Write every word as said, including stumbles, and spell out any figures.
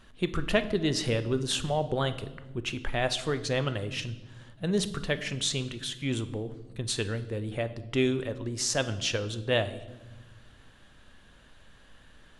He protected his head with a small blanket, which he passed for examination, and this protection seemed excusable, considering that he had to do at least seven shows a day.